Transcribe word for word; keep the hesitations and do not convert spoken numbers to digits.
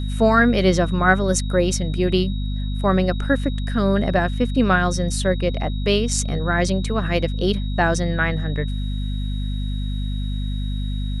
Form, it is of marvelous grace and beauty, forming a perfect cone about fifty miles in circuit at base and rising to a height of eight thousand nine hundred